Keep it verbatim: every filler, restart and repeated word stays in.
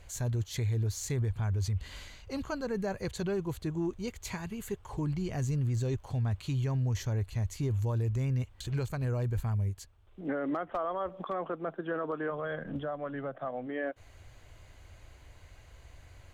صد و چهل و سه بپردازیم. امکان داره در ابتدای گفتگو یک تعریف کلی از این ویزای کمکی یا مشارکتی والدین لطفاً ارائه بفرمایید. من سلام عرض می‌کنم خدمت جناب عالی آقای جمالی و تمامی